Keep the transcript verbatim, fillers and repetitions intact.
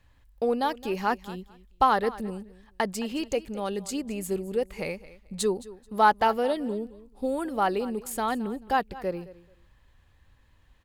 ਉਨ੍ਹਾਂ ਕਿਹਾ ਕਿ ਭਾਰਤ ਨੂੰ ਅਜਿਹੀ ਟੈਕਨੋਲੋਜੀ ਦੀ ਜ਼ਰੂਰਤ ਹੈ, ਜੋ ਵਾਤਾਵਰਣ ਨੂੰ ਹੋਣ ਵਾਲੇ ਨੁਕਸਾਨ ਨੂੰ ਘੱਟ ਕਰੇ।